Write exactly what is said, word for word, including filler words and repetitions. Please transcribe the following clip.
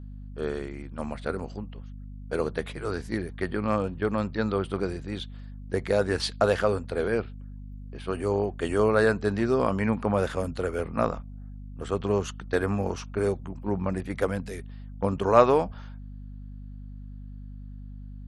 eh, y nos marcharemos juntos. Pero lo que te quiero decir es que yo no, yo no entiendo esto que decís de que ha, de, ha dejado entrever. Eso yo, que yo lo haya entendido, a mí nunca me ha dejado entrever nada. Nosotros tenemos, creo que un club magníficamente controlado.